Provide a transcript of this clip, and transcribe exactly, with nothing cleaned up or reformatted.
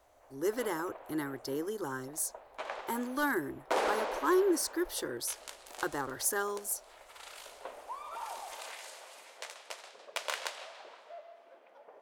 live it out in our daily lives, and learn by applying the scriptures about ourselves,